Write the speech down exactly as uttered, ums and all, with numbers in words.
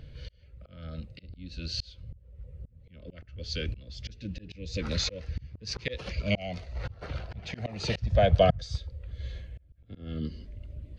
Um, it uses, you know, electrical signals, just a digital signal. So this kit, um, two hundred sixty-five bucks. Um,